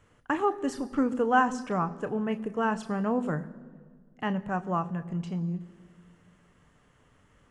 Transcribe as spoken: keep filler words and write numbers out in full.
I hope this will prove the last drop that will make the glass run over, Anna Pavlovna continued.